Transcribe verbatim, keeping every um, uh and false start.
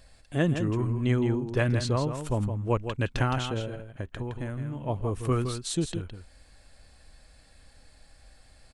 Andrew knew Denisov from what Natasha had told him of her first suitor.